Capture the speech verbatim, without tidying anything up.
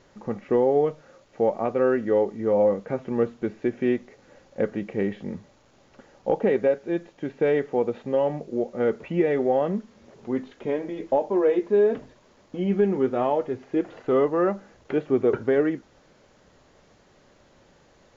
control for other your your customer specific application. Okay, that's it to say for the Snom uh, P A one, which can be operated even without a S I P server, just with a very